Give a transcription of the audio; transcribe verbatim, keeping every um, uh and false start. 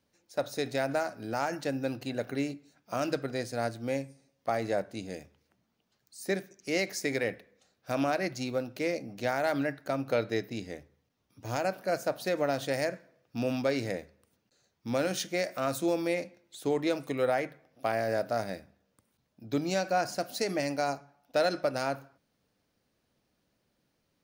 सबसे ज़्यादा लाल चंदन की लकड़ी आंध्र प्रदेश राज्य में पाई जाती है। सिर्फ एक सिगरेट हमारे जीवन के ग्यारह मिनट कम कर देती है। भारत का सबसे बड़ा शहर मुंबई है। मनुष्य के आंसुओं में सोडियम क्लोराइड पाया जाता है। दुनिया का सबसे महंगा तरल पदार्थ